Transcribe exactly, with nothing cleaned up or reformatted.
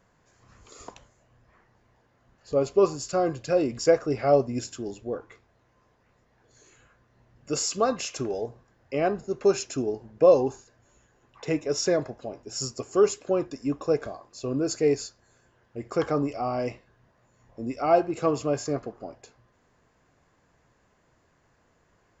So I suppose it's time to tell you exactly how these tools work. The smudge tool and the push tool both take a sample point. This is the first point that you click on. So in this case, I click on the eye, and the eye becomes my sample point.